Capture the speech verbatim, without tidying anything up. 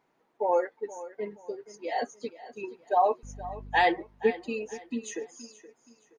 for his enthusiastic tea talks and witty speeches.